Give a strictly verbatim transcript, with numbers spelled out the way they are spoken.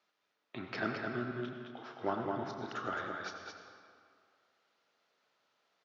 Encampment of one of the tribes.